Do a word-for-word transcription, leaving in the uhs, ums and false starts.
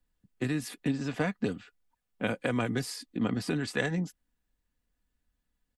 It is it is effective. Uh, am I mis am I misunderstanding